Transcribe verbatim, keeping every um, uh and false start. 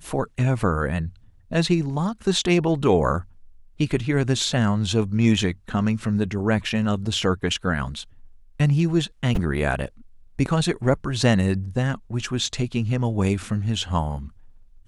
forever, and as he locked the stable door, he could hear the sounds of music coming from the direction of the circus grounds, and he was angry at it, because it represented that which was taking him away from his home.